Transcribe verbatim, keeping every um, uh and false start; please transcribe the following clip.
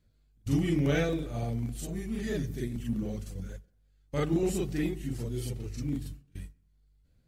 doing well. Um, so we really thank you, Lord, for that. But we also thank you for this opportunity today.